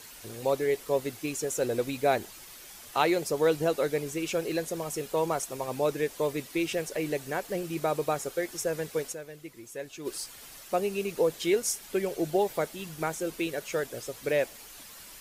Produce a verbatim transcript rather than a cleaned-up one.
ng moderate COVID cases sa lalawigan. Ayon sa World Health Organization, ilan sa mga sintomas ng mga moderate COVID patients ay lagnat na hindi bababa sa thirty-seven point seven degrees Celsius, panginginig o chills, tuyong ubo, fatigue, muscle pain at shortness of breath.